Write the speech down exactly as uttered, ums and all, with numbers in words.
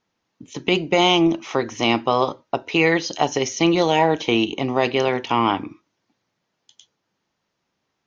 The Big Bang, for example, appears as a singularity in regular time.